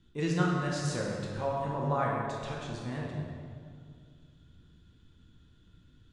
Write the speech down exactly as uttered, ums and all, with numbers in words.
It is not necessary to call him a liar to touch his vanity.